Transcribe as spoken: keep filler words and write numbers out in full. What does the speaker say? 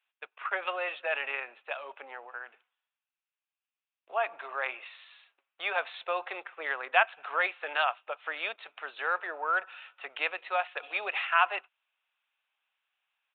the privilege that it is to open your word. What grace. You have spoken clearly. That's grace enough. But for you to preserve your word, to give it to us, that we would have it